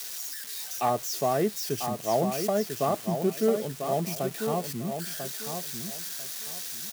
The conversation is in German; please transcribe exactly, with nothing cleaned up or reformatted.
A zwei zwischen A zwei Braunschweig, zwischen Watenbüttel und Braunschweig-Hafen.